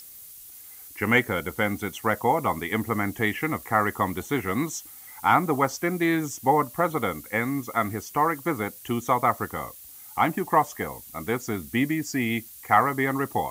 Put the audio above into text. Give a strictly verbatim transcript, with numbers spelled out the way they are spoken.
Jamaica defends its record on the implementation of CARICOM decisions, and the West Indies board president ends an historic visit to South Africa. I'm Hugh Crosskill, and this is B B C Caribbean Report.